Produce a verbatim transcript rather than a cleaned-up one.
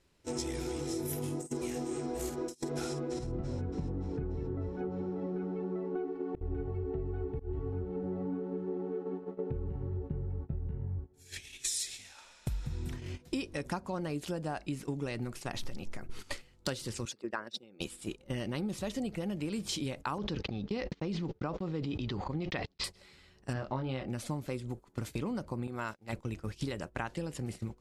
I kako ona izgleda iz ugla jednog sveštenika. To ćete slušati u današnjoj emisiji. Naime, sveštenik Nenad Ilić je autor knjige Facebook propovedi i duhovni čet. On je na svom Facebook profilu, na kom ima nekoliko hiljada pratilaca, mislim oko